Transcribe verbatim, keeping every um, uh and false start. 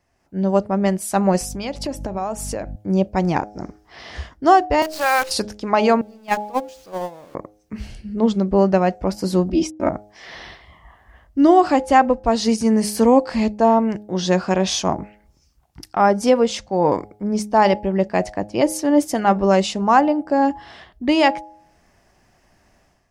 Но вот момент самой смерти оставался непонятным. Но опять же, все-таки мое мнение о том, что нужно было давать просто за убийство. Но хотя бы пожизненный срок — это уже хорошо. А девочку не стали привлекать к ответственности, она была еще маленькая, да и